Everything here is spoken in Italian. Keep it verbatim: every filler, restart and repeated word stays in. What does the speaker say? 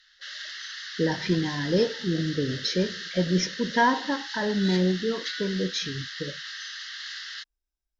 La finale, invece, è disputata al meglio delle cinque.